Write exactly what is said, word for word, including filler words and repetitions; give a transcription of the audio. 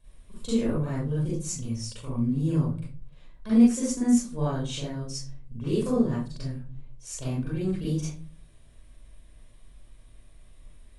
The arrival of its guest from New York, an existence of wild shouts, gleeful laughter, scampering feet,